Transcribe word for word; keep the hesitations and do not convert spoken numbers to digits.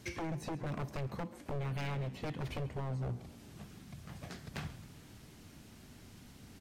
Stehend zielt man auf den Kopf, in der Realität auf den Torso.